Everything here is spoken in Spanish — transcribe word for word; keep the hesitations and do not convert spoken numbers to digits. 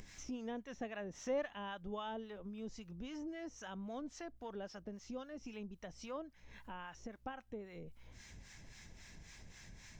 Sin antes agradecer a Dual Music Business, a Monse por las atenciones y la invitación a ser parte de